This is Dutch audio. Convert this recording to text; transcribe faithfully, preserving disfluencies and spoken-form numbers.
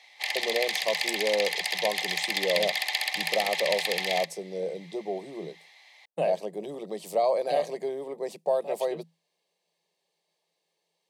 ondernemers gehad hier uh, op de bank in de studio. Ja. Die praten over inderdaad een, een dubbel huwelijk. Ja. Eigenlijk een huwelijk met je vrouw en ja. eigenlijk een huwelijk met je partner. Van je